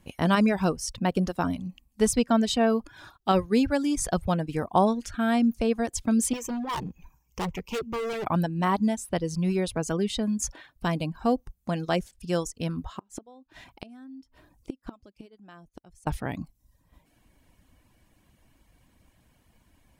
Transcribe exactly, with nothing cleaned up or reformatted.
And I'm your host, Megan Devine. This week on the show, a re-release of one of your all-time favorites from season one. Doctor Kate Bowler on the madness that is New Year's resolutions, finding hope when life feels impossible, and the complicated math of suffering.